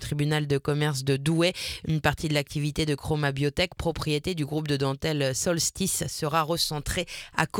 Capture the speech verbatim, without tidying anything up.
tribunal de commerce de Douai. Une partie de l'activité de Chroma Biotech, propriété du groupe de dentelle Solstice, sera recentrée à